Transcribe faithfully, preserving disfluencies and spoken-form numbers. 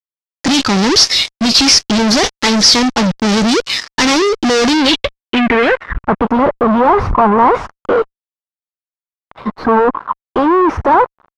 three columns, which is user, timestamp and query, and I am loading it into a particular alias called as A. So A is the